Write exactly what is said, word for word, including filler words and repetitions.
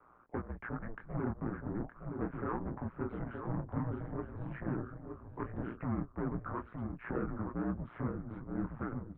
When returning to their bushwalk, they found the professor still dozing in his chair, but disturbed by the constant chatter of adversaries and their friends.